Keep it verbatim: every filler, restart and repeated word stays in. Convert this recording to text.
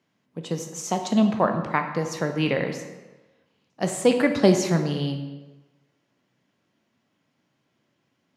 which is such an important practice for leaders. A sacred place for me